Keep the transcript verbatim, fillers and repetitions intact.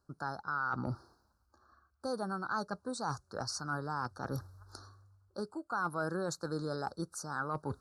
sunnuntai-aamu. Teidän on aika pysähtyä, sanoi lääkäri. Ei kukaan voi ryöstöviljellä itseään loputtomiin.